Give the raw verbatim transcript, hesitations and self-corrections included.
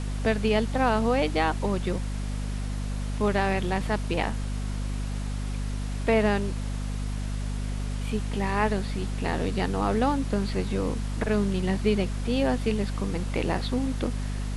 ¿Perdía el trabajo ella o yo por haberla sapeado? Pero sí, claro, sí, claro, ella no habló. Entonces yo reuní las directivas y les comenté el asunto.